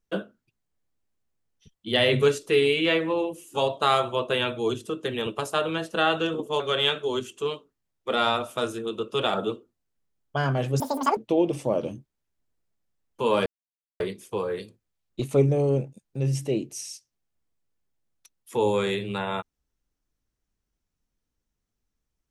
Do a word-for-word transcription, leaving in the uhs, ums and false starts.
E aí gostei, aí vou voltar, voltar em agosto, terminando passado o mestrado, eu vou agora em agosto para fazer o doutorado. Ah, mas você fez todo fora. Foi, foi, E foi no, nos States. foi na